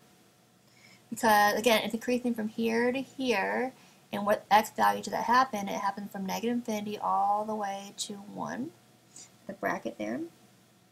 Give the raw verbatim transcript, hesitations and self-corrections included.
Because, again, it's increasing from here to here, and what x value did that happen? It happened from negative infinity all the way to one, the bracket there.